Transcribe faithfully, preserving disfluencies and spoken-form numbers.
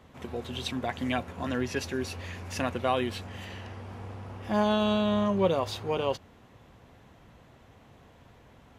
the voltages from backing up on the resistors to send out the values. Uh, what else? What else?